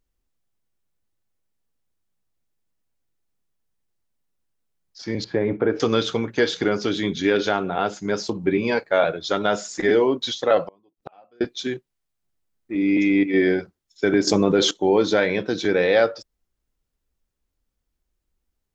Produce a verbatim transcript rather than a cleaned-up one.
Gente, é impressionante como que as crianças hoje em dia já nascem. Minha sobrinha, cara, já nasceu destravando o tablet e selecionando as coisas, já entra direto.